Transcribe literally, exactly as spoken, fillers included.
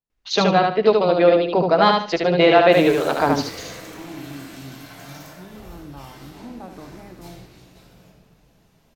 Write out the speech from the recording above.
オプションがあって、どこの病院に行こうかなって自分で選べるような感じです。